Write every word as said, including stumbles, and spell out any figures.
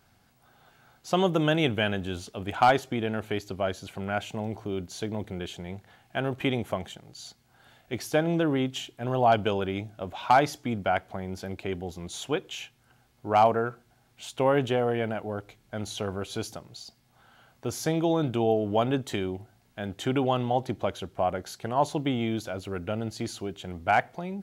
Some of the many advantages of the high-speed interface devices from National include signal conditioning and repeating functions, extending the reach and reliability of high-speed backplanes and cables in switch, router, storage area network, and server systems. The single and dual one to two and two to one multiplexer products can also be used as a redundancy switch in backplane